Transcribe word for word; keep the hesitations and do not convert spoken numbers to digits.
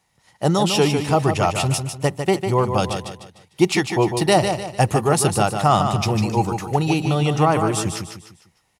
And they'll show you coverage options that fit your budget. Get your quote today at Progressive dot com to join the over twenty-eight million drivers who